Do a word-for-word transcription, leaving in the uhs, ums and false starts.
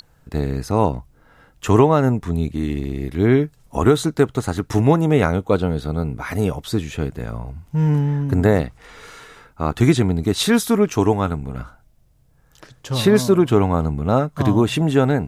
대해서 조롱하는 분위기를 어렸을 때부터 사실 부모님의 양육 과정에서는 많이 없애주셔야 돼요. 음. 근데 아, 되게 재밌는 게 실수를 조롱하는 문화. 그쵸. 실수를 조롱하는 문화 그리고 어. 심지어는